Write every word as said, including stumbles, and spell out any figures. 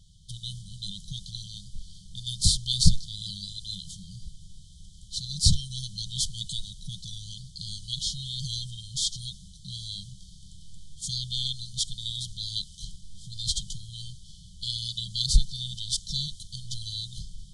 come in really quickly, and that's basically all you need it for. So let's start out by just making a quick line. Uh, make sure you have your stroke um, filled in. I'm just going to use black for this tutorial. And you basically just click and drag